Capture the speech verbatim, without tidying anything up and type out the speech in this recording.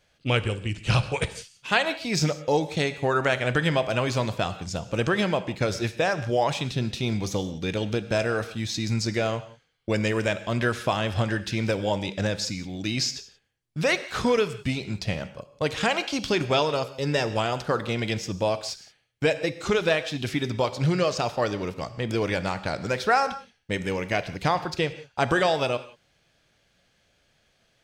might be able to beat the Cowboys. Heineke's an okay quarterback, and I bring him up. I know he's on the Falcons now, but I bring him up because if that Washington team was a little bit better a few seasons ago, when they were that under five hundred team that won the N F C least, they could have beaten Tampa. Like, Heineke played well enough in that wild card game against the Bucs that they could have actually defeated the Bucs, and who knows how far they would have gone. Maybe they would have got knocked out in the next round. Maybe they would have got to the conference game. I bring all that up.